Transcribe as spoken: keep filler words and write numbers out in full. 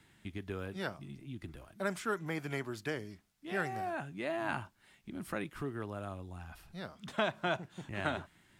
you could do it. Yeah. You, you can do it. And I'm sure it made the neighbor's day yeah, hearing that. Yeah, yeah. Even Freddy Krueger let out a laugh. Yeah. Yeah.